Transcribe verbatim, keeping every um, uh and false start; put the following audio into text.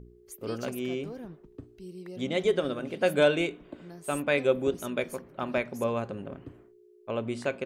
Turun lagi. Gini aja teman-teman, kita gali sampai gabut, sampai sampai ke bawah teman-teman. Kalau bisa kita